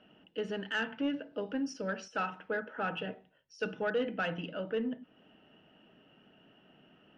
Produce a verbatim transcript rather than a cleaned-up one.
is an active open-source software project supported by the Open